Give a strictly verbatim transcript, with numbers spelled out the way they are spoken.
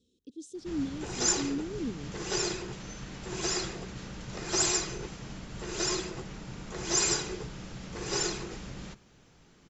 It was such a nice looking morning.